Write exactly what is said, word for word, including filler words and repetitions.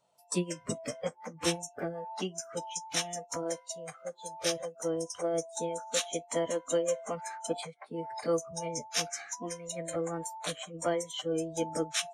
Ты будто это булка, ты хочет на платье, хочет дорогое платье, хочет дорогой iPhone, хочет в ТикТок миллион. У меня баланс очень большой, я богат.